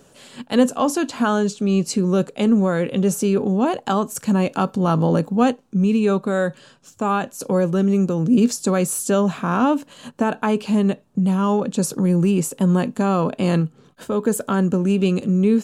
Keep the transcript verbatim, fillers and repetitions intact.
And it's also challenged me to look inward and to see what else can I up level? Like what mediocre thoughts or limiting beliefs do I still have that I can now just release and let go and focus on believing new